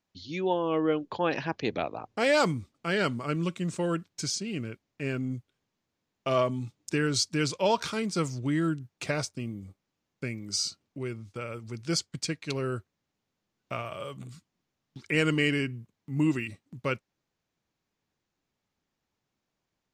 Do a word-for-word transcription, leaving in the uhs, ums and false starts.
you are um, quite happy about that. I am. I am. I'm looking forward to seeing it. And um, there's there's all kinds of weird casting things with uh, with this particular uh, animated movie, but